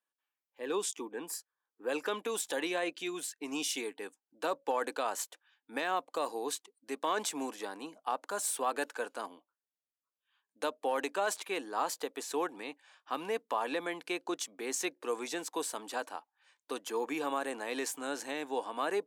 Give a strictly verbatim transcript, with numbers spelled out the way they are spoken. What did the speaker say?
Hello students, welcome to study I cues initiative the podcast. मैं आपका host Deepansh Moorjani आपका स्वागत करता हूं। द पॉडकास्ट के लास्ट एपिसोड में हमने पार्लियामेंट के कुछ बेसिक प्रोविजंस को समझा था, तो जो भी हमारे नए लिसनर्स हैं वो हमारे